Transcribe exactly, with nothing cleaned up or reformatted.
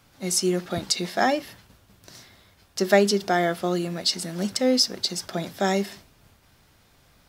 is zero point two five, divided by our volume, which is in litres, which is zero point five,